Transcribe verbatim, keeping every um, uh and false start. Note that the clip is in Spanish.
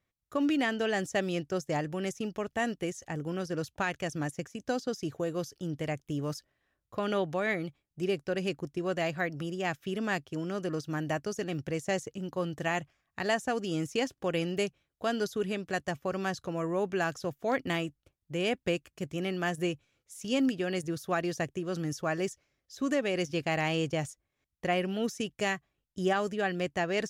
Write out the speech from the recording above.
combinando lanzamientos de álbumes importantes, algunos de los podcasts más exitosos y juegos interactivos. Conor Byrne, director ejecutivo de iHeartMedia, afirma que uno de los mandatos de la empresa es encontrar a las audiencias, por ende, cuando surgen plataformas como Roblox o Fortnite de Epic, que tienen más de cien millones de usuarios activos mensuales, su deber es llegar a ellas. Traer música y audio al metaverso